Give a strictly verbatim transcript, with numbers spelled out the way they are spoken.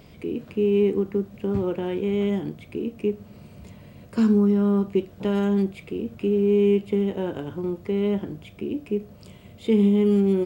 Kiki ututoraye kiki kamuyo pitan kiki je ahunke kiki sim